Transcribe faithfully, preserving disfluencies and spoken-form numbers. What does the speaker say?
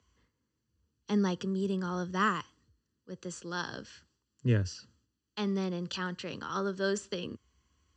and like meeting all of that with this love. Yes. And then encountering all of those things.